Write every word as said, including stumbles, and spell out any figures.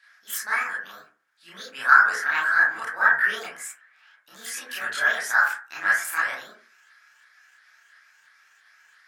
You smile at me, you meet me always when I come with warm greetings, and you seem to enjoy yourself in our society.